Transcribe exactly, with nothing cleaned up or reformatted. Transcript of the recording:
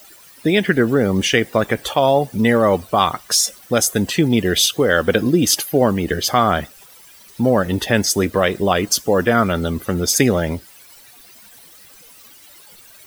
They entered a room shaped like a tall, narrow box, less than two meters square, but at least four meters high. More intensely bright lights bore down on them from the ceiling.